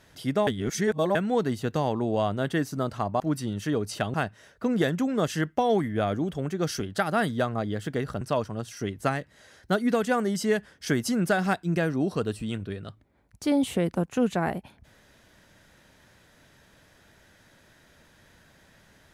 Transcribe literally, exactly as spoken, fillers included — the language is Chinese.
提到也是俄罗斯的一些道路啊。那这次呢，塔巴不仅是有强旱，更严重呢是暴雨啊，如同这个水炸弹一样啊，也是给很造成了水灾。那遇到这样的一些水浸灾害，应该如何的去应对呢？进水的住宅